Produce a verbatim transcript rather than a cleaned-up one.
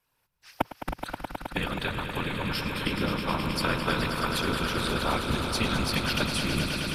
Während der Napoleonischen Kriege waren zeitweilig französische Soldaten in Zielenzig stationiert.